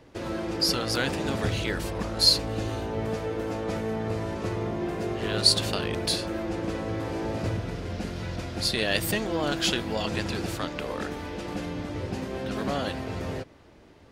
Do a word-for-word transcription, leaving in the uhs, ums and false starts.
So is there anything over here for us? Just fight. So yeah, I think we'll actually walk in through the front door. Never mind.